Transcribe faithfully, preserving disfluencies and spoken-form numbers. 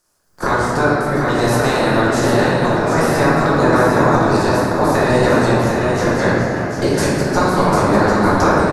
Karşıda büyük bir nesneye ya da bir şeye Hristiyan problemine devam edeceğiz. O seneye gelecek seneye çünkü ilk çıktıktan sonra bir hatta